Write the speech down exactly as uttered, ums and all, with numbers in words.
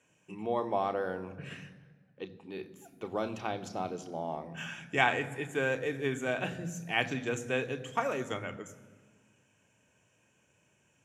more modern. It, it's, the runtime's not as long. Yeah, it's it's a it is a it's actually just a, a Twilight Zone episode.